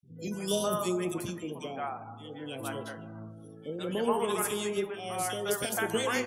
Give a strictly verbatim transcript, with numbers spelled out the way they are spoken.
We love being with the people of God. And the moment we're going to continue with our service, Pastor Brady.